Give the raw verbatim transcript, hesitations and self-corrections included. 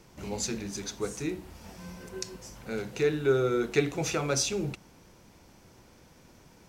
Commencer de les exploiter. Euh, quelle, euh, quelle confirmation